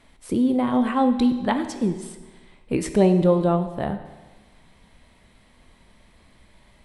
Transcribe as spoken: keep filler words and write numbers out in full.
"See now how deep that is!" exclaimed old Arthur.